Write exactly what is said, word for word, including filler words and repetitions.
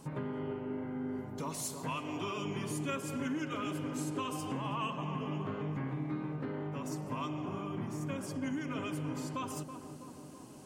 Das Wandern ist des Müllers, das Wandern. Das Wandern ist des Müllers, das Wandern.